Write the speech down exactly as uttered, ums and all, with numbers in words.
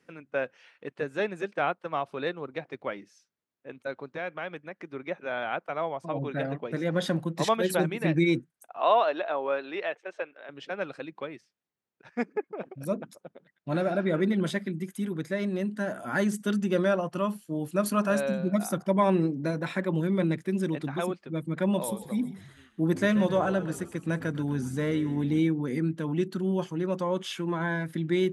أنت أنت إزاي نزلت قعدت مع فلان ورجعت كويس؟ أنت كنت قاعد معاه متنكد ورجعت قعدت على القهوة مع آه، أصحابك أنت ورجعت أنت ليه كويس. يا باشا ما كنتش هُم مش كويس وأنت فاهمين في البيت؟ آه، لأ هو ليه أساسًا مش أنا اللي أخلّيك كويس. بالضبط. وأنا بقى أنا بيقابلني المشاكل دي كتير، وبتلاقي إن أنت عايز ترضي جميع الأطراف، وفي نفس الوقت عايز ترضي آآ نفسك طبعًا ده ده حاجة مهمة إنك تنزل أنت وتتبسط حاول تب وتبقى في مكان مبسوط آه، فيه، إمم، وبتلاقي وبتلاقي الموضوع الموضوع قَلَب قَلَب لسكة لسكة نكد نكد وإزاي وإزاي وليه وإمتى وليه تروح وليه ما تقعدش مع في البيت.